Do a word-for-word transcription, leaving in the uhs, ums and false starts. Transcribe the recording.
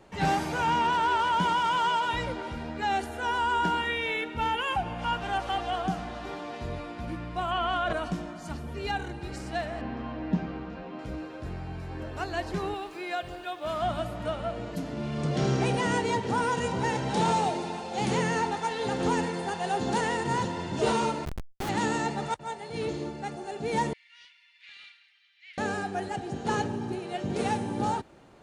La lluvia no basta y nadie por respeto te amo con la fuerza de los veros, yo te amo con el ímpetu del viento, te amo en la distancia y en el tiempo.